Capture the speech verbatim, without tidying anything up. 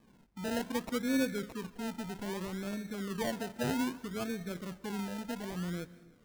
delle procedure dei circuiti di collegamento mediante quali si realizza il trasferimento della moneta.